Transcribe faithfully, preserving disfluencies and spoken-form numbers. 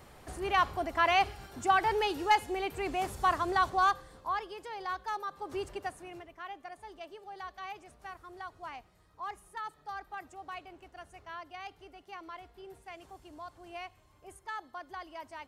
तस्वीरें आपको दिखा रहे हैं, जॉर्डन में यूएस मिलिट्री बेस पर हमला हुआ और ये जो इलाका हम आपको बीच की तस्वीर में दिखा रहे हैं, दरअसल यही वो इलाका है जिस पर हमला हुआ है और साफ तौर पर जो बाइडेन की तरफ से कहा गया है कि देखिए हमारे तीन सैनिकों की मौत हुई है, इसका बदला लिया जाएगा।